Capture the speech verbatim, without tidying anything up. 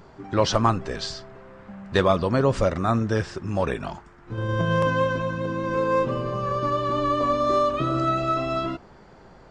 Los amantes, de Baldomero Fernández Moreno.